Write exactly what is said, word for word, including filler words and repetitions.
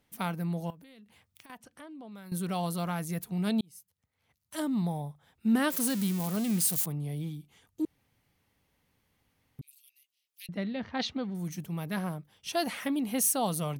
فرد مقابل قطعاً با منظور آزار و اذیت اونا نیست. اما مغز بیماران میزوفرنیایی اون دلیل خشم به وجود اومده هم شاید همین حس آزار